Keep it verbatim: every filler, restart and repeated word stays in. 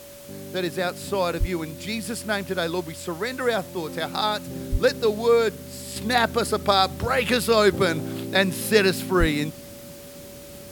that is outside of you. In Jesus' name today, Lord, we surrender our thoughts, our hearts. Let the word snap us apart, break us open, and set us free. In